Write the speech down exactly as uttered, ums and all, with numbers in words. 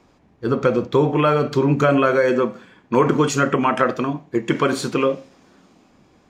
ఏదో పెద్ద తోపులాగా తురుంకాన్ లాగా ఏదో నోటికి వచ్చినట్టు మాట్లాడుతున్నావు. ఎట్టి పరిస్థితుల్లో